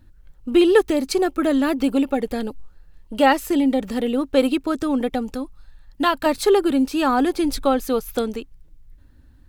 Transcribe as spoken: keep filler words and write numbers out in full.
Bill తెరిచినప్పుడల్లా దిగులు పడతాను. Gas cylinder ధరలు పెరిగిపోతూ ఉండటంతో నా ఖర్చుల గురించి ఆలోచించుకోవాల్సి వస్తోంది.